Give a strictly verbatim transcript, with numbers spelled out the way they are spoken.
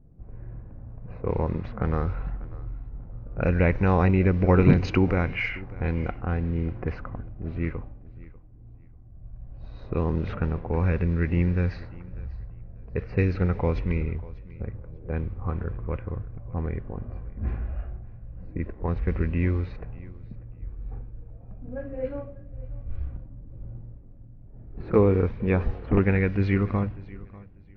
So I'm just gonna uh, right now I need a Borderlands two badge and I need this card, zero. So I'm just gonna go ahead and redeem this. It says it's gonna cost me like ten, one hundred, whatever, how many points. See, the points get reduced. So uh, yeah, so we're gonna get the zero card.